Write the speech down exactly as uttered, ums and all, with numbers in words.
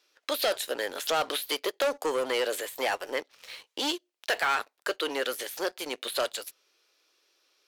посочване на слабостите, тълкуване и разясняване и така, като ни разяснат и ни посочат